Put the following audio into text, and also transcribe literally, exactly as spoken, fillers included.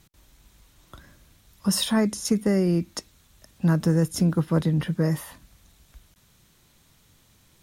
Oes rhaid i ti ddweud nad oeddet ti'n gwybod unrhyw beth?